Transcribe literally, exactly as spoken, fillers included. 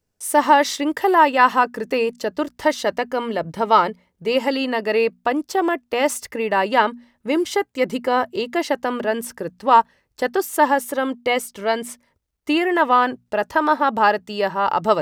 सः शृङ्खलायाः कृते चतुर्थशतकं लब्धवान्, देहली नगरे पञ्चम टेस्ट् क्रीडायां विंशत्यधिक एकशतं रन्स् कृत्वा चतुःसहस्रं टेस्ट् रन्स् तीर्णवान् प्रथमः भारतीयः अभवत्।